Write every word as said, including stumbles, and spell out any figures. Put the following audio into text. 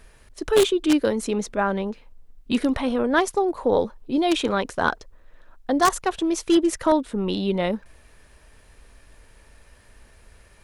Suppose you do go and see Miss Browning. You can pay her a nice long call, you know she likes that, and ask after Miss Phoebe's cold from me, you know.